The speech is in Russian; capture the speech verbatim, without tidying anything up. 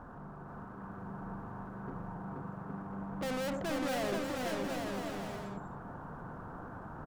Конечно,